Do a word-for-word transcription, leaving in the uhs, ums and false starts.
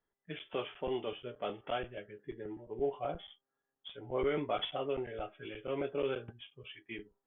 Estos fondos de pantalla que tienen burbujas se mueven basado en el acelerómetro del dispositivo.